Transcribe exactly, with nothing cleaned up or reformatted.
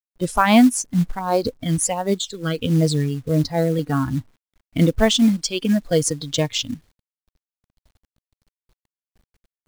Defiance and pride and savage delight in misery were entirely gone, and depression had taken the place of dejection.